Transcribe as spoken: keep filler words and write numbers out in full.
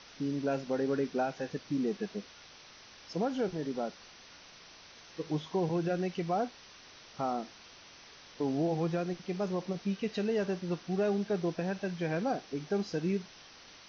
तीन ग्लास बड़े बड़े ग्लास ऐसे पी लेते थे, समझ रहे हो मेरी बात? तो उसको हो जाने के बाद, हाँ, तो वो हो जाने के बाद वो अपना पी के चले जाते थे, तो पूरा उनका दोपहर तक जो है ना एकदम शरीर